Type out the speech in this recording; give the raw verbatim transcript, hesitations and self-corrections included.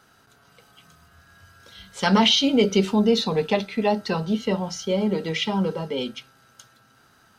Sa machine était fondée sur le calculateur différentiel de Charles Babbage.